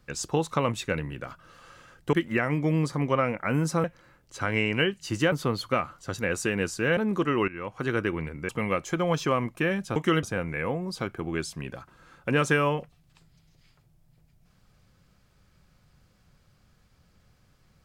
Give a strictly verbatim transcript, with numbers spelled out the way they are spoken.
스포츠 칼럼 시간입니다. 도픽 양궁삼관왕 안산 장애인을 지지한 선수가 자신의 에스엔에스에 하는 글을 올려 화제가 되고 있는데 수평가 최동원 씨와 함께 도쿄올림픽에 대한 내용 살펴보겠습니다. 안녕하세요.